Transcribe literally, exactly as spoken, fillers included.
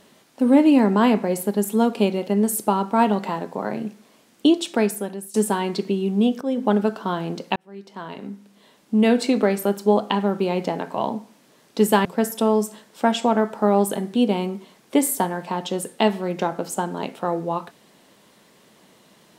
The Riviera Maya bracelet is located in the spa bridal category. Each bracelet is designed to be uniquely one of a kind every time. No two bracelets will ever be identical. Designed crystals, freshwater pearls, and beading, this center catches every drop of sunlight for a walk.